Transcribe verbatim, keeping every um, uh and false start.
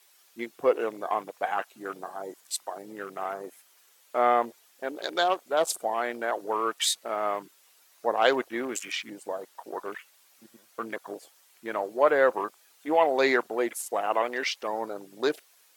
You put it on the, on the back of your knife, spine of your knife. Um, and and that, that's fine. That works. Um, what I would do is just use like quarters mm-hmm. or nickels, you know, whatever. If you want to lay your blade flat on your stone and lift